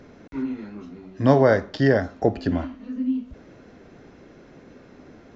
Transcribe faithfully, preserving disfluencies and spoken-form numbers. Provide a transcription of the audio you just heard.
новая киа оптима